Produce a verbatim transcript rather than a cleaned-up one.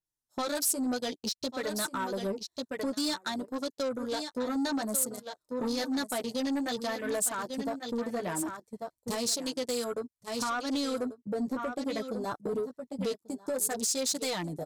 Horror സിനിമകൾ ഇഷ്ടപ്പെടുന്ന ആളുകൾ പുതിയ അനുഭവത്തോടുള്ള തുറന്ന മനസ്സിന് ഉയർന്ന പരിഗണന നൽകാനുള്ള സാധ്യത കൂടുതലാണ്. ദൈക്ഷണികതയോടും ഭാവനയോടും ബന്ധപ്പെട്ട് കിടക്കുന്ന ഒരു വ്യക്തിത്വ സവിശേഷതയാണിത്.